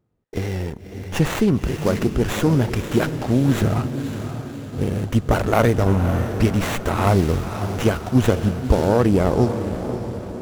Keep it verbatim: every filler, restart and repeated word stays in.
eh, c'è sempre qualche persona che ti accusa eh, di parlare da un piedistallo, ti accusa di boria o